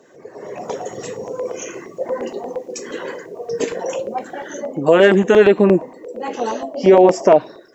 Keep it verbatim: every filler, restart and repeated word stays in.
ঘরের ভিতরে দেখুন কি অবস্থা।